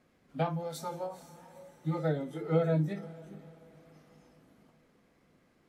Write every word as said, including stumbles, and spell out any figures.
Ben bu hesabı yoga öğrendim.